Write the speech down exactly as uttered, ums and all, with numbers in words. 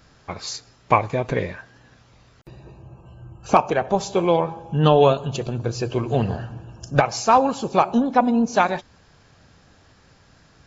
Partea a treia. Faptele Apostolilor nouă, începând versetul unu. Dar Saul sufla încă amenințarea